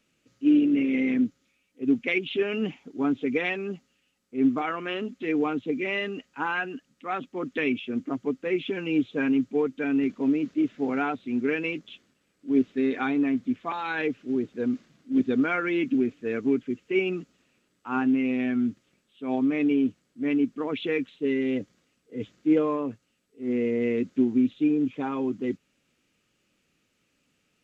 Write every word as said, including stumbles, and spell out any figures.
in um, education, once again, environment, uh, once again, and transportation. Transportation is an important uh, committee for us in Greenwich, with the I ninety-five, with the, with the Merit, with the Route fifteen, and um, so many, many projects uh, still uh, to be seen how they